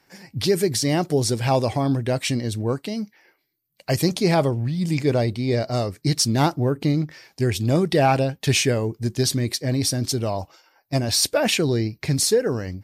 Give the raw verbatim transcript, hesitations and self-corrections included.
give examples of how the harm reduction is working, I think you have a really good idea of it's not working. There's no data to show that this makes any sense at all. And especially considering